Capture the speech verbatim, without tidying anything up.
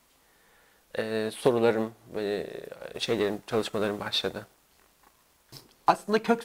e, sorularım, e, şeylerim, çalışmalarım başladı. Aslında kök